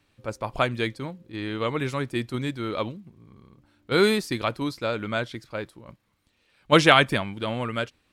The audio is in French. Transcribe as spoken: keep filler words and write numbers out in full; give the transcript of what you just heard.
passe par Prime directement. Et vraiment, les gens étaient étonnés de... Ah bon euh, Oui, c'est gratos, là, le match exprès et tout. Hein. Moi, j'ai arrêté, hein, au bout d'un moment, le match.